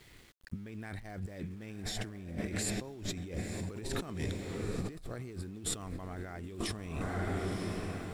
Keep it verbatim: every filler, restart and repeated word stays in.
may not have that mainstream exposure yet, but it's coming. This right here is a new song by my guy Yo Train.